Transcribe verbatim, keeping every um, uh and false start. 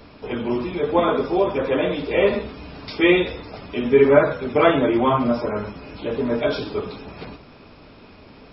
البروتين ايكوالنت فور ده كلام يتقال في البرايمري واحد مثلا، لكن ما يتقالش في الطب.